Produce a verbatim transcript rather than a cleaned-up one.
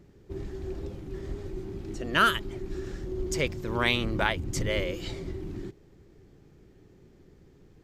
to not take the rain bike today.